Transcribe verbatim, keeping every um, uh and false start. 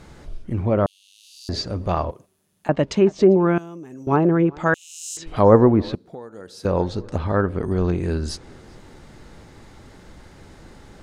in what our is about. At the tasting room and winery parties. However we support ourselves, at the heart of it really is